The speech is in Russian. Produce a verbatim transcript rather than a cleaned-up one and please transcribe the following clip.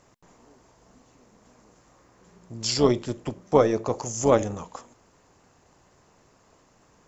джой ты тупая как валенок